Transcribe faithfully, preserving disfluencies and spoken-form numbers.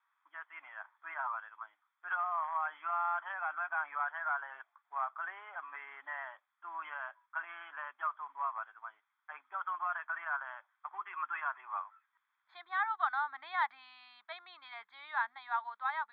ရက်သိနေတာတွေ့ရပါတယ်ဒီမှာပြီးတော့ဟိုရွာထဲကလွှဲကန်ရွာထဲကလည်းဟိုကလေးအမေနဲ့သူ့ရဲ့ကလေးလည်းပျောက်ဆုံးသွားပါတယ်ဒီမှာအဲပျောက်ဆုံးသွားတဲ့ကလေးကလည်းအခုထိမတွေ့ရသေးပါဘူးရှင်ဖျားတို့ပေါ့နော်မနေ့ကဒီပိတ်မိနေတဲ့ကျေးရွာနှစ်ရွာကိုတွားရောက်